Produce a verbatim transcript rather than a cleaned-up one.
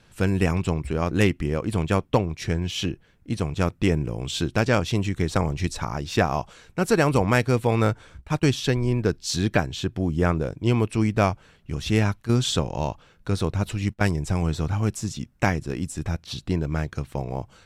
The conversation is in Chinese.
分两种主要类别哦，一种叫动圈式，一种叫电容式，大家有兴趣可以上网去查一下哦。那这两种麦克风呢，它对声音的质感是不一样的。你有没有注意到有些啊歌手哦，歌手他出去办演唱会的时候，他会自己带着一支他指定的麦克风哦，